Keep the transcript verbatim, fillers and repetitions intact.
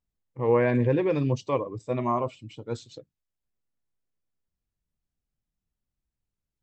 هو يعني غالبا المشترى، بس انا ما اعرفش، مش هغشش.